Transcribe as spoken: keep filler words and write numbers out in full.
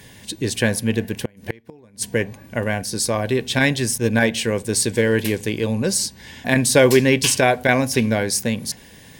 is transmitted between people and spread around society. It changes the nature of the severity of the illness. And so we need to start balancing those things.